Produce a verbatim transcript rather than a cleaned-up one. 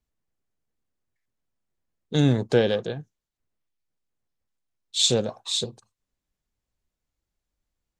嗯，对对对，是的，是的。